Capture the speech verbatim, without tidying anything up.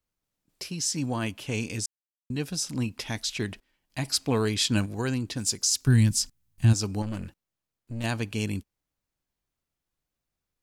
T C Y K is a magnificently textured exploration of Worthington's experience as a woman, navigating